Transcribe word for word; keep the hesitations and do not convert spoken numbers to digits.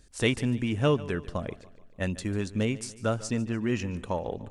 Satan beheld their plight, and to his mates thus in derision called,